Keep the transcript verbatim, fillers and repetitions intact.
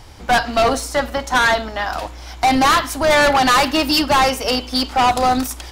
but most of the time, no. And that's where when I give you guys A P problems,